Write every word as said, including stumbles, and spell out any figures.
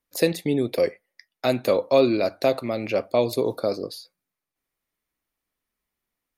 Cent minutoj, antaŭ ol la tagmanĝa paŭzo okazos.